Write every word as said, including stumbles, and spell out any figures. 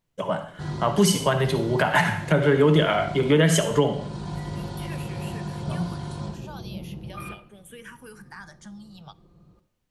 喜欢啊，不喜欢的就无感，它是有点儿有有点小众。确实是因为好像《城市少年》也是比较小众，所以它会有很大的争议嘛。